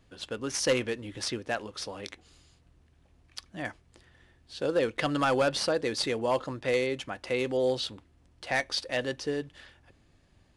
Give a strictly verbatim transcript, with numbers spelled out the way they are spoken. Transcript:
But let's save it and you can see what that looks like. There. So they would come to my website, they would see a welcome page, my tables, some text edited.